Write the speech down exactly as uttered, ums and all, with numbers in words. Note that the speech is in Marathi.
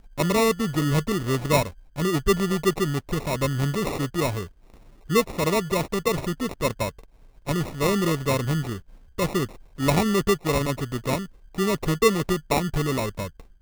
अमरावती जिल्ह्यातील रोजगार आणि उपजीविकेचे मुख्य साधन म्हणजे शेती आहे। लोक सर्वात जास्त तर शेतीच करतात आणि स्वयंरोजगार म्हणजे तसेच लहान मोठे किराणाचे दुकान किंवा छोटे मोठे पान ठेले लावतात।